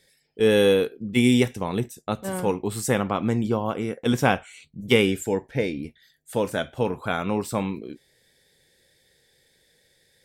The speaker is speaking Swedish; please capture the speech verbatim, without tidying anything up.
Uh, det är jättevanligt att ja. folk, och så säger de bara, men jag är, eller så här, gay for pay, folk så här porrstjärnor som